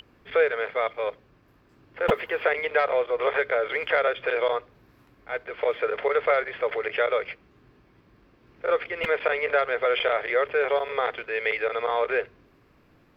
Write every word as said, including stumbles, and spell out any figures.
سایر محورها ترافیک سنگین در آزادراه قزوین کرج تهران حد فاصله پل فردیس تا پل کلاک. ترافیک نیمه سنگین در محور شهریار تهران محدوده میدان معاده.